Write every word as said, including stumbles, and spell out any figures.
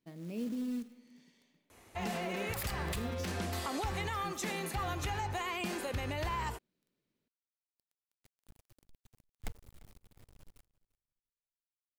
And maybe... I'm working on dreams while I'm jelly beans. They made me laugh.